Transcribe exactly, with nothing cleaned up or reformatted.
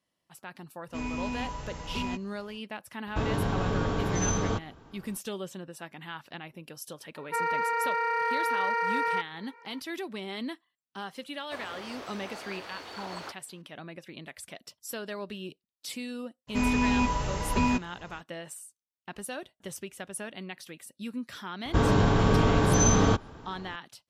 us back and forth a little bit, but generally that's kind of how it is. However, if you're not pregnant, you can still listen to the second half, and I think you'll still take away some things. So here's how you can enter to win a fifty dollars value omega three at-home testing kit, omega three index kit. So there will be two Instagram posts that come out about this episode, this week's episode and next week's. You can comment on that